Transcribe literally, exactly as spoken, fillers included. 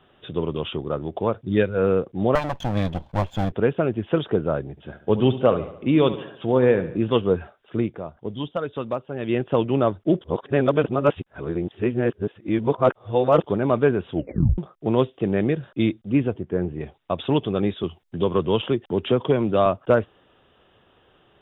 se dobrodošli u grad Vukovar, jer e, moramo u vidu da su predstavnici srpske zajednice odustali i od svoje izložbe slika. Odustali su od bacanja vijenca u Dunav, upok, ne nabez nadasi, i Bohar, Hovarsko nema veze s Vukom, unositi nemir i dizati tenzije. Apsolutno da nisu dobro došli. Očekujem da taj